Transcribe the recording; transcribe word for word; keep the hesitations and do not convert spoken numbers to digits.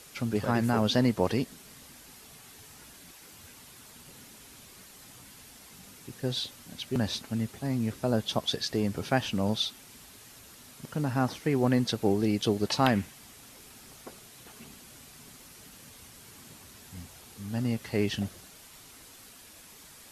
From behind now as anybody. Because, let's be honest, when you're playing your fellow top sixteen professionals, you're going to have three one interval leads all the time. On many occasions.